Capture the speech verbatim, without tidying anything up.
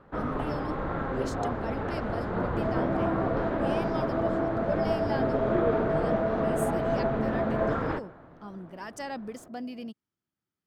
ಅಂಗಡಿಯವನು ಎಷ್ಟು ಕಳಪೆ ಬಲ್ಬ್ ಕೊಟ್ಟಿದ್ದ ಅಂದ್ರೆ ಏನ್ ಮಾಡಿದ್ರು ಹೊತ್ಕೊಳ್ಳೇ ಇಲ್ಲ ಅದು. ನಾನ್ ಹೋಗಿ ಸರಿಯಾಗಿ ತರಾಟೆ ತಗೊಂಡು ಅವನ್ ಗ್ರಾಚಾರ ಬಿಡಿಸ್ ಬಂದಿದೀನಿ.